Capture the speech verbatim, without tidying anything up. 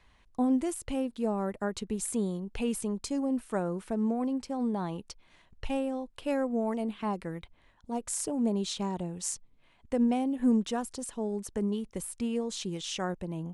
On this paved yard are to be seen, pacing to and fro from morning till night, pale, careworn, and haggard, like so many shadows, the men whom justice holds beneath the steel she is sharpening.